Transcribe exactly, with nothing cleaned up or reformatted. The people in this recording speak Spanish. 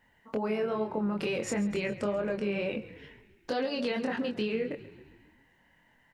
puedo como que sentir todo lo que, todo lo que quieren transmitir